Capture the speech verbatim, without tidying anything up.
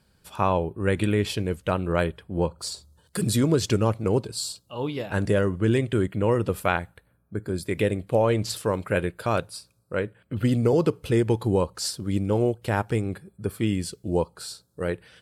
how regulation, if done right, works. Consumers do not know this. Oh, yeah. And they are willing to ignore the fact because they're getting points from credit cards, right? We know the playbook works. We know capping the fees works, right?